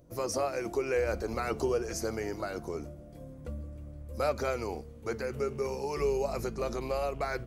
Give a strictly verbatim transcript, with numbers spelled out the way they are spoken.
فصائل كلياتهم مع القوى الإسلامية مع الكل. ما كانوا بيقولوا وقف إطلاق النار بعد